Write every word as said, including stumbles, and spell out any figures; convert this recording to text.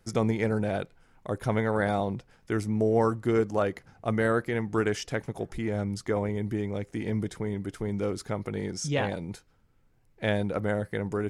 on the internet are coming around. There's more good like American and British technical P Ms going and being like the in-between between those companies yeah. and and American and British